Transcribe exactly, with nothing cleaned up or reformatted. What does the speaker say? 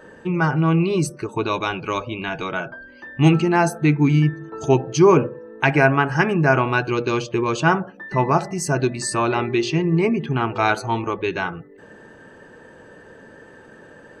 این معنا نیست که خداوند راهی ندارد. ممکن است بگویید خب جل، اگر من همین درآمد را داشته باشم تا وقتی صد و بیست سالم بشه نمیتونم قرض هام را بدم.